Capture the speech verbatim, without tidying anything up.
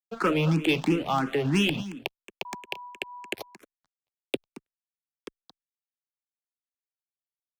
communicating artery.